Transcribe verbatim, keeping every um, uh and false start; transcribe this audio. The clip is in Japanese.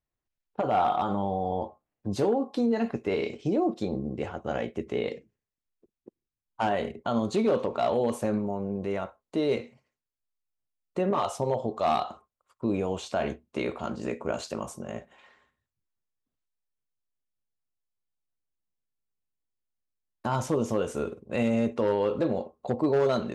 ただ、あの、常勤じゃなくて、非常勤で働いてて、はい。あの、授業とかを専門でやって、で、まあ、その他、副業したりっていう感じで暮らしてますね。あ、そうです、そうです。えっと、でも、国語なんで